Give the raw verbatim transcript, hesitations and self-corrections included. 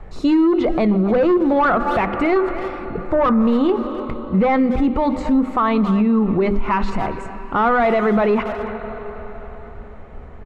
huge and way more effective for me than people to find you with hashtags. All right, everybody.